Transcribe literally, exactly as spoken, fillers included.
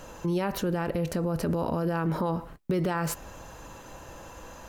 نیت رو در ارتباط با آدم‌ها به دست